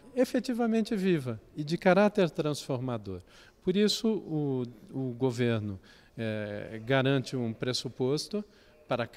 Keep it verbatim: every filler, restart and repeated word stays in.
efetivamente viva e de caráter transformador. Por isso, o, o governo é, garante um pressuposto para